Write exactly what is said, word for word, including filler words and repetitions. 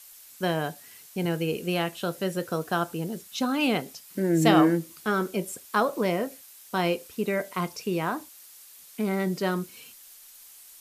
the, you know, the, the actual physical copy, and it's giant. Mm-hmm. So um, it's Outlive by Peter Attia. And um,